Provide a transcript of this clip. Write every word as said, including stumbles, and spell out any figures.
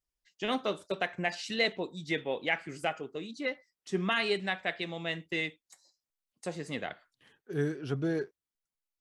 Czy on to, to tak na ślepo idzie, bo jak już zaczął, to idzie, czy ma jednak takie momenty, coś jest nie tak? Żeby